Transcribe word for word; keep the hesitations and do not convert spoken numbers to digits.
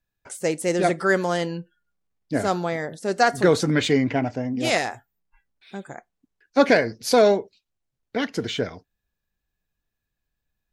they'd say there's yep. a gremlin yeah. somewhere. So that's what, Ghost of the Machine kind of thing. Yeah. yeah. Okay. Okay. So back to the show.